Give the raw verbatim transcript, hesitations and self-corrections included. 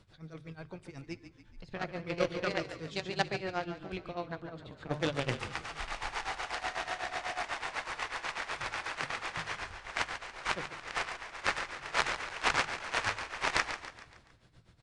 Gente al final confía en ti. Espera, que, que, que, que, que, que Jordi le ha pedido al público un aplauso. Creo que lo merece.